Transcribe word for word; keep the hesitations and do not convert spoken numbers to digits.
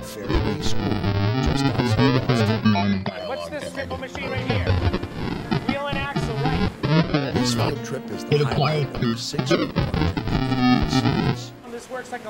Faraday School, just outside Boston. What's this triple machine right here? Wheel and axle, right? This field trip is the highlight of the six-week project in science. This works like a